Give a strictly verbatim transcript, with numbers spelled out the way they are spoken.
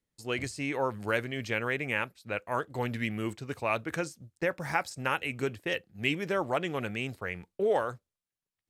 legacy or revenue generating apps that aren't going to be moved to the cloud because they're perhaps not a good fit. Maybe they're running on a mainframe, or